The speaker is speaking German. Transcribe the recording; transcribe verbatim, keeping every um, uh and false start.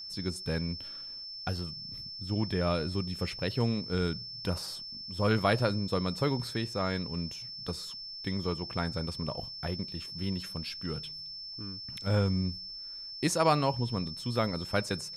denn also so der so die Versprechung, äh, das soll weiterhin, soll man zeugungsfähig sein und das Ding soll so klein sein, dass man da auch eigentlich wenig von spürt. Hm. Ähm, ist aber noch, muss man dazu sagen, also falls jetzt